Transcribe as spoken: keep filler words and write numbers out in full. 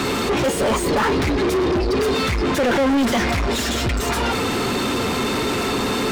es esta. Pero qué bonita.